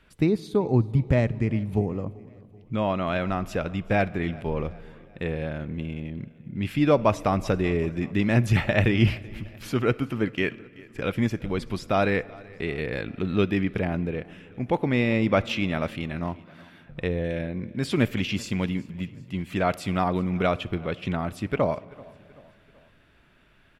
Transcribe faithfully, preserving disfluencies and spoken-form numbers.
stesso o di perdere il volo? No, no, è un'ansia di perdere il volo. Eh, mi, mi fido abbastanza de, de, dei mezzi aerei, soprattutto perché alla fine se ti vuoi spostare eh, lo, lo devi prendere. Un po' come i vaccini alla fine, no? Eh, nessuno è felicissimo di, di, di infilarsi un ago in un braccio per vaccinarsi, però